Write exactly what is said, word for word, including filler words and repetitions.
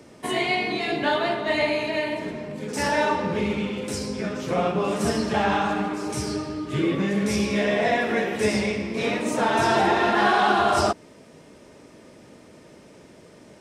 You know it, baby. Tell me your troubles and doubts, giving me everything inside.